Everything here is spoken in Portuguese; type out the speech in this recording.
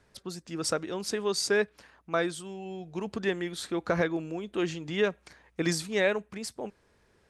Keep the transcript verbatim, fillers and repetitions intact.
positiva, sabe? Eu não sei você, mas o grupo de amigos que eu carrego muito hoje em dia, eles vieram principalmente